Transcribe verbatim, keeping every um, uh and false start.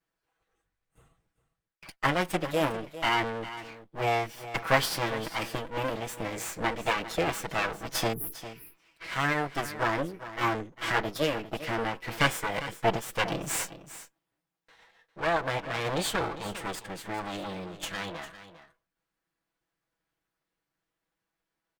I'd like to begin um, with a question I think many listeners might be very curious about, which is, how does one, and how did you, become a professor of Buddhist studies? Well, my, my initial interest was really in China.